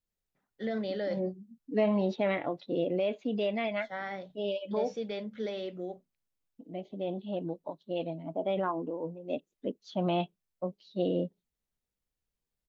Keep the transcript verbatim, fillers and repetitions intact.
เรื่องนี้เลยอืมเรื่องนี้ใช่ไหมโอเค Resident อะไรนะ ใช่ Playbook Resident Playbook Resident Playbook โอเคเดี๋ยวนะจะได้ลองดูใน Netflix ใช่ไหมโอเค